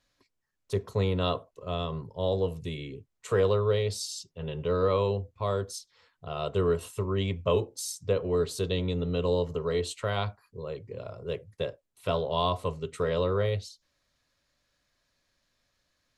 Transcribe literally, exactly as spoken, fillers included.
to clean up um, all of the trailer race and enduro parts. Uh, there were three boats that were sitting in the middle of the racetrack, like uh, that that fell off of the trailer race.